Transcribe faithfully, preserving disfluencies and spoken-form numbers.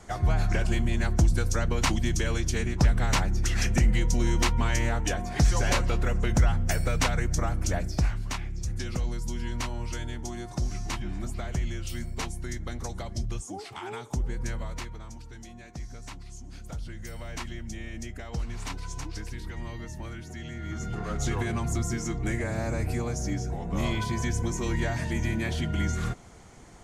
Вряд ли меня пустят в рэп, худи, белый череп, я каратель. Деньги плывут в мои объятия. Вся эта трэп-игра, это дары проклятия. Тяжелый случай, но уже не будет хуже. На столе лежит толстый бэнкролл, как будто суш. Она купит мне воды, потому что меня дико сушит. Старшие говорили мне, никого не слушай. Ты слишком много смотришь телевизор. Ты вином сусизут, нигга, это кило сиза. Не ищи здесь смысл, я леденящий близок.